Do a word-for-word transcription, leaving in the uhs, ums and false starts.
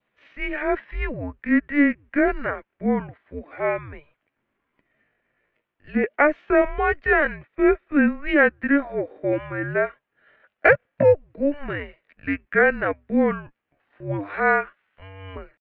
si hafi wòge ɖe Ghana bɔluƒoha me. Le Asamoah ƒe ƒe wuiadre xɔxɔme la, ekpɔ gome le Ghana bɔluƒoha me.